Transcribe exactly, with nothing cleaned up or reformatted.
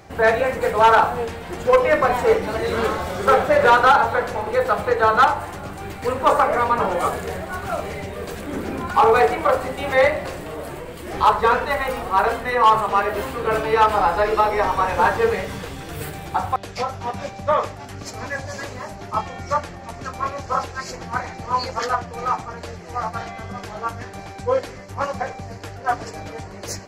Variant के द्वारा छोटे बच्चे सबसे ज्यादा अफेक्ट होंगे, सबसे ज्यादा उनको संक्रमण होगा। और वैसी परिस्थिति में आप जानते हैं कि भारत में और हमारे विष्णुगढ़ में या हजारीबाग या हमारे राज्य में कोई